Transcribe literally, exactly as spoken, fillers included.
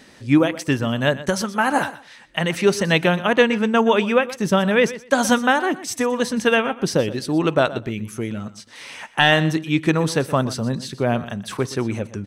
U X designer doesn't matter. And if you're sitting there going, I don't even know what a U X designer is, doesn't matter. Still listen to their episode. It's all about the being freelance. And you can also find us on Instagram and Twitter. We have the